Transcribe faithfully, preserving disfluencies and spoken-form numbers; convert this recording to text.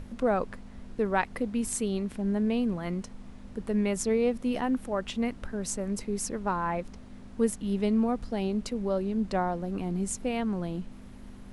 broke, the wreck could be seen from the mainland, but the misery of the unfortunate persons who survived was even more plain to William Darling and his family.